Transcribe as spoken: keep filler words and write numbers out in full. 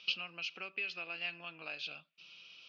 normes pròpies de la llengua anglesa.